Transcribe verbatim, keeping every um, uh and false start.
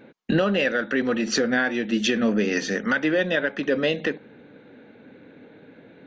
Non era il primo dizionario di genovese, ma divenne rapidamente